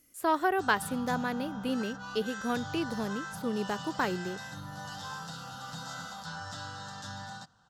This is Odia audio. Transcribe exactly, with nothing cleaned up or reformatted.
ସହର ବାସିନ୍ଦାମାନେ ଦିନେ ଏହି ଘଂଟି ଧ୍ୱନି ଶୁଣିବାକୁ ପାଇଲେ ।